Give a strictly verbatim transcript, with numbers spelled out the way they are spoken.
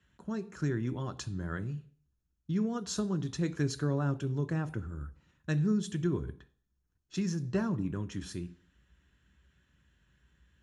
Quite clear you ought to marry. You want someone to take this girl out and look after her, and who's to do it? She's a dowdy, don't you see?